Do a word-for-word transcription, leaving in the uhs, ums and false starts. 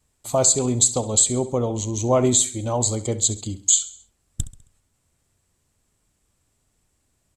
fàcil instal·lació per als usuaris finals d'aquests equips.